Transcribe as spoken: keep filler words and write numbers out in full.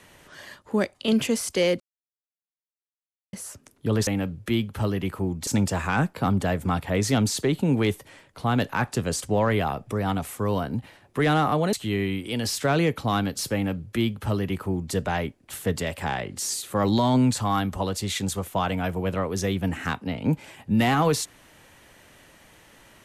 who are interested. You're listening to Big Political, listening to Hack. I'm Dave Marchese. I'm speaking with climate activist warrior Brianna Fruin. Brianna, I want to ask you, in Australia, climate's been a big political debate for decades. For a long time, politicians were fighting over whether it was even happening. Now,